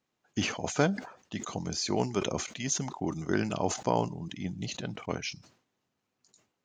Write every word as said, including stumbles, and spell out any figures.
Ich hoffe, die Kommission wird auf diesem guten Willen aufbauen und ihn nicht enttäuschen.